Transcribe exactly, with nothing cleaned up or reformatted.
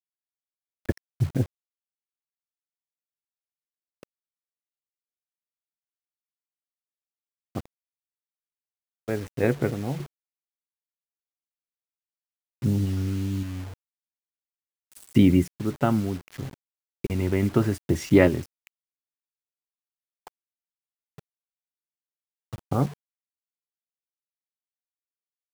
Puede ser, pero no. Mm, sí, disfruta mucho en eventos especiales. ¿Ah?